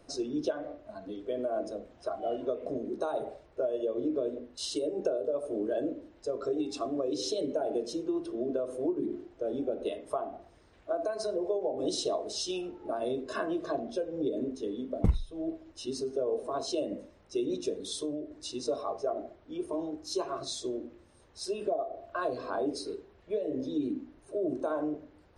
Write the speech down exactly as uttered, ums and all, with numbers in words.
十一章啊，里边呢就讲到一个古代的有一个贤德的妇人，就可以成为现代的基督徒的妇女的一个典范啊。但是如果我们小心来看一看箴言这一本书，其实就发现这一卷书其实好像一封家书，是一个爱孩子、愿意负担